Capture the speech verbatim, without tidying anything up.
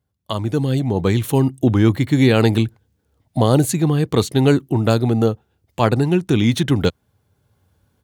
അമിതമായി mobile phone ഉപയോഗിക്കുകയാണെങ്കിൽ മാനസികമായ പ്രശ്നങ്ങൾ ഉണ്ടാകുമെന്ന് പഠനങ്ങൾ തെളിയിച്ചിട്ടുണ്ട്.